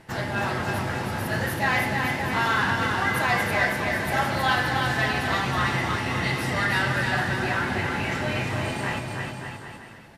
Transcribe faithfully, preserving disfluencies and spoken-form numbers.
So this guy, uh, size here, here, sells a lot of fun venues online and store now for beyond.